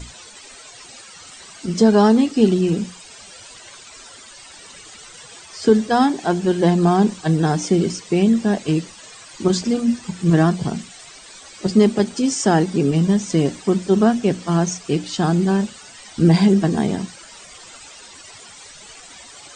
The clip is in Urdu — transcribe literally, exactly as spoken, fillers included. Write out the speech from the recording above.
جگانے کے لیے سلطان عبد الرحمن الناصر اسپین کا ایک مسلم حکمراں تھا۔ اس نے پچیس سال کی محنت سے قرطبہ کے پاس ایک شاندار محل بنایا۔